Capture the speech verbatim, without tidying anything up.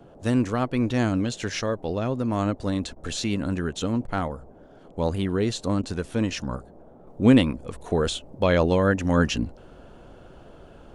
Then dropping down, Mister Sharp allowed the monoplane to proceed under its own power, while he raced on to the finish mark, winning, of course, by a large margin.